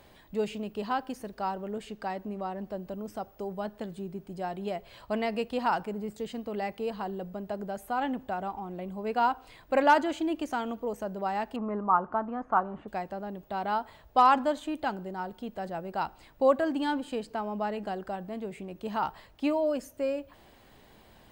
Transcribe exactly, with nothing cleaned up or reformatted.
जोशी ने कहा कि सरकार वालों शिकायत निवारण तंत्र नूं सब तो वध तरजीह दी जा रही है। उन्होंने अगे कहा कि रजिस्ट्रेशन तो लैके हल लभण तक का सारा निपटारा ऑनलाइन होगा। प्रहलाद जोशी ने किसानों नूं भरोसा दिवाया कि मिल मालकां दीआं सारियां शिकायतां दा निपटारा पारदर्शी ढंग दे नाल कीता जावेगा। पोर्टल दीआं विशेषतावां बारे गल करदे जोशी ने कहा कि वो इस ते